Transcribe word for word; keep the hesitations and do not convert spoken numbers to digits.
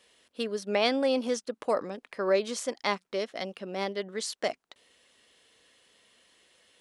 He was manly in his deportment, courageous and active, and commanded respect.